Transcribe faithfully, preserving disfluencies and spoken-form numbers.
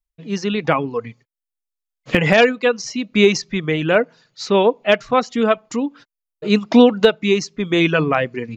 easily download it. And here you can see P H P Mailer. So at first you have to include the P H P Mailer library.